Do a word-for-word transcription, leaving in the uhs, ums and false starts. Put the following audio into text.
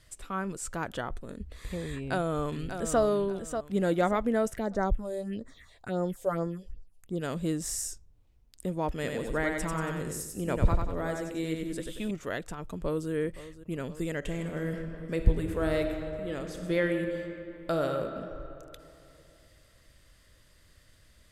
time with Scott Joplin. Period. Um, um so so you know, y'all probably know Scott Joplin um from, you know, his involvement with, with ragtime, ragtime his, you know, you know popularizing it. He was a huge ragtime composer, you know, The Entertainer, Maple Leaf Rag, you know, it's very uh